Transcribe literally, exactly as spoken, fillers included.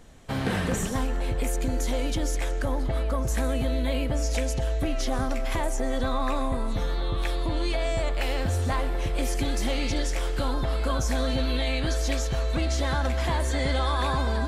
This light is contagious. Go, go tell your neighbors. Just reach out and pass it on. Oh yeah, this light is contagious. Go, go tell your neighbors. Just reach out and pass it on.